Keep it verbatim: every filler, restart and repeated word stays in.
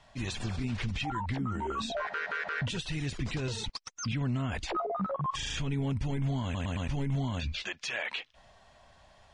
hate us for being computer gurus. Just hate us because you're not. twenty-one point one point one The Tech.